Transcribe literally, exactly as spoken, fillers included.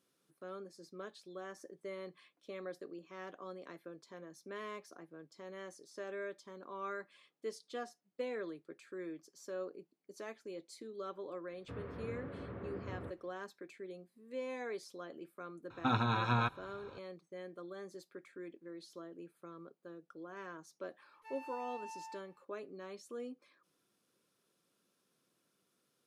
phone. This is much less than cameras that we had on the iPhone ten S Max, iPhone ten S, et cetera, ten R. This just barely protrudes, so it, it's actually a two-level arrangement here. You have the glass protruding very slightly from the back of the phone, and then the lenses protrude very slightly from the glass. But overall, this is done quite nicely.